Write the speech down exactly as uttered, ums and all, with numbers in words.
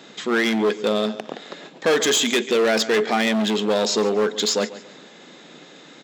free with uh, purchase. You get the Raspberry Pi image as well, so it'll work just like